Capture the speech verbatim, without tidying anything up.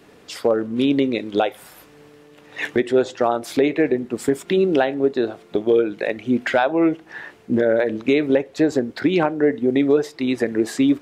for meaning in life, which was translated into fifteen languages of the world, and he traveled uh, and gave lectures in three hundred universities and received